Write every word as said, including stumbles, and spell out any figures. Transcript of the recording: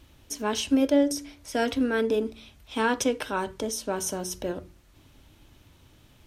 des Waschmittels sollte man den Härtegrad des Wassers berücksichtigen.